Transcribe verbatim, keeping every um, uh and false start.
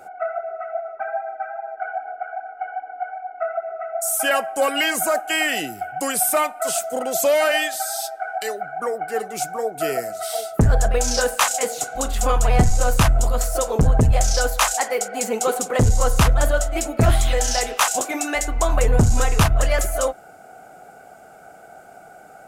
Se atualiza aqui, dos Santos Produções, é o blogueiro dos blogueiros. Eu tô bem doce, esses putos vão apanhar doce, porque eu sou um puto e é doce. Até dizem que eu sou precoce, mas eu digo que eu sou lendário, porque me meto bomba no armário. Olha só.